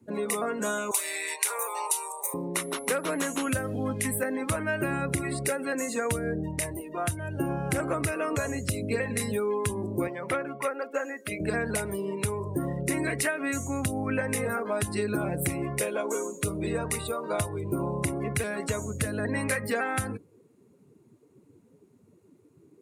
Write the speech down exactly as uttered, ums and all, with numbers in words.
Nibona weno Yoko nikula ngutisa nibona la Kush Tanzanisha weno Nibona la Yoko mbelonga ni jigeli yo Wanyongari kwa natani tigela mino Ninga chavi kubula ni habajela Sipela we untobia kushonga wino Nipeja kutela ninga jangi